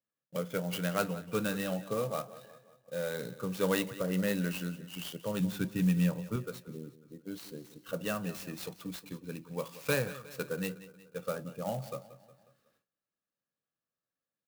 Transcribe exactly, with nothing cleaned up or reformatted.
On va le faire en général, donc bonne année encore. Euh, comme je l'ai envoyé par email, je n'ai pas envie de vous souhaiter mes meilleurs vœux, parce que les vœux c'est très bien, mais c'est surtout ce que vous allez pouvoir faire cette année qui va faire la différence.